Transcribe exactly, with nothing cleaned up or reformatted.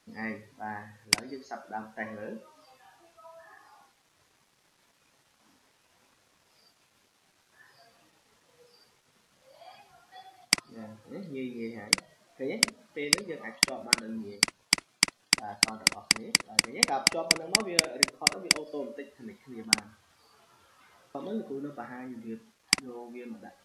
hai ba lấy giúp sập đâm tan lửa rất nhiều gì hãy cái tiền nó dân ạc cho ban đường gì và con được học nhé và cái nhé gặp cho ban đường nó việc record nó bị auto một tích thành này kia mà còn mới là tụi nó và hai việc vô viên mà đặt